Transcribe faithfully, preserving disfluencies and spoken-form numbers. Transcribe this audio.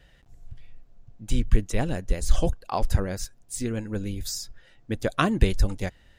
Die Predella des Hauptaltares zieren Reliefs mit der Anbetung der